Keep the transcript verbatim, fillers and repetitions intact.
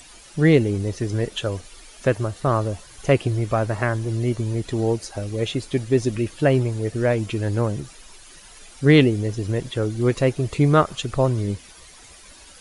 "Really, Missus Mitchell," said my father, taking me by the hand and leading me towards her, where she stood visibly flaming with rage and annoyance. "Really, Missus Mitchell, you are taking too much upon you."